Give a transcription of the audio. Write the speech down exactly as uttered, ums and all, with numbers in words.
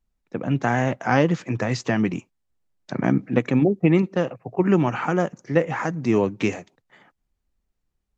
تبقى انت عا- عارف انت عايز تعمل ايه. تمام. لكن ممكن انت في كل مرحلة تلاقي حد يوجهك.